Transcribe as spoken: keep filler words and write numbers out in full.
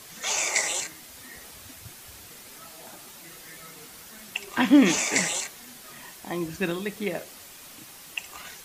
I'm just gonna lick you up.